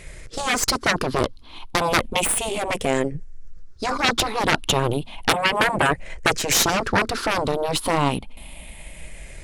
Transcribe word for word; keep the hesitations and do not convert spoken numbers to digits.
He has to think of it, and let me see him again. You hold your head up, Johnny, and remember that you shan't want a friend on your side.